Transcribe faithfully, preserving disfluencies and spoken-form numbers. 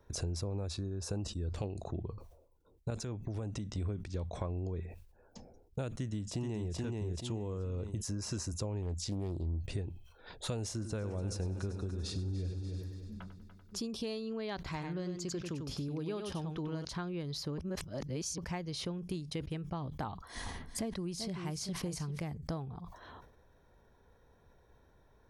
承受那些身体的痛苦了。那这个部分弟弟会比较宽慰。那弟弟今年也今年也做了一支四十周年的纪念影片，算是在完成哥哥的心愿。今天因为要谈论这个主题，我又重读了昌远所《不开的兄弟》这篇报道，再读一次还是非常感动哦。